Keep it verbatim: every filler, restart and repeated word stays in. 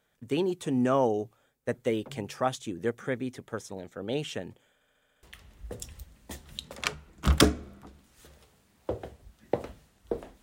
They need to know that they can trust you. They're privy to personal information.